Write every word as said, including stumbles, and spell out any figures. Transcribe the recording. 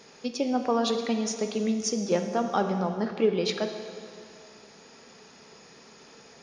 Действительно положить конец таким инцидентам, а виновных привлечь к